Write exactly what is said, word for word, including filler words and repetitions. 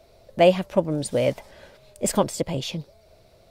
they have problems with is constipation.